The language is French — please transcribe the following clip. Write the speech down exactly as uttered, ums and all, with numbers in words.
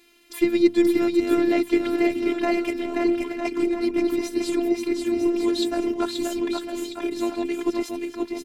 Février deux mille vingt et un, la capitale des manifestations, grosse femmes participent, les entendez protester, protester.